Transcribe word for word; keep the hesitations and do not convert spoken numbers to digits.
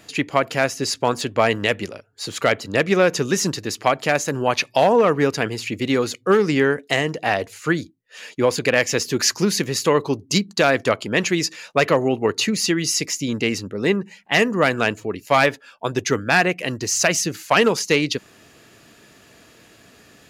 History Podcast is sponsored by Nebula. Subscribe to Nebula to listen to this podcast and watch all our real-time history videos earlier and ad-free. You also get access to exclusive historical deep dive documentaries like our World War Two series sixteen Days in Berlin and Rhineland forty-five on the dramatic and decisive final stage of